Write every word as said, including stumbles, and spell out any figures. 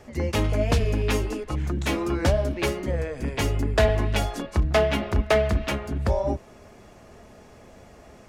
Dedicate to loving her. For